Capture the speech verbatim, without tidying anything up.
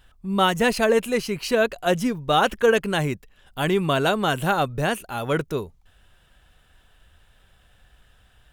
माझ्या शाळेतले शिक्षक अजिबात कडक नाहीत आणि मला माझा अभ्यास आवडतो.